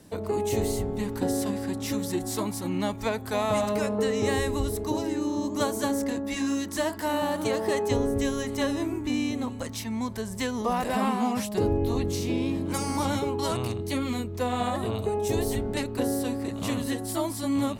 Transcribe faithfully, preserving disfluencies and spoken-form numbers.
Кручу себе косой, хочу взять солнце на прокат. Ведь когда я его скурю, глаза скопируют закат. Я хотел сделать ар энд би, но почему-то сделал потому что тучи на моем блоке темнота. Я кручу себе косой, хочу взять солнце на